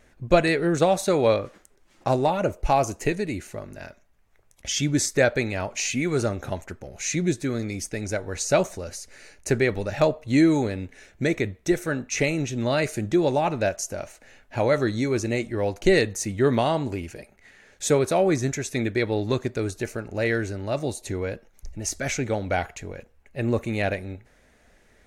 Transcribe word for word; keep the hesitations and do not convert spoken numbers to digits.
But it was also a, a lot of positivity from that. She was stepping out. She was uncomfortable. She was doing these things that were selfless to be able to help you and make a different change in life and do a lot of that stuff. However, you as an eight-year-old kid see your mom leaving. So it's always interesting to be able to look at those different layers and levels to it, and especially going back to it and looking at it and